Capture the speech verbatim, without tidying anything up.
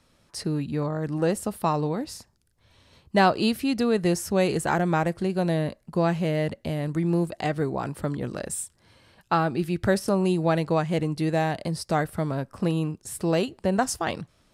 to your list of followers. Now, if you do it this way, it's automatically going to go ahead and remove everyone from your list. Um, if you personally want to go ahead and do that and start from a clean slate, then that's fine.